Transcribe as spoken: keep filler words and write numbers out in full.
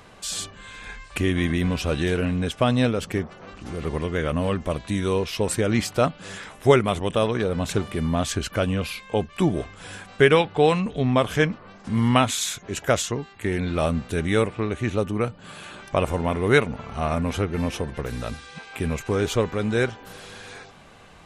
que vivimos ayer en España, en las que les recuerdo que ganó el Partido Socialista, fue el más votado y además el que más escaños obtuvo, pero con un margen más escaso que en la anterior legislatura para formar gobierno, a no ser que nos sorprendan. Quien nos puede sorprender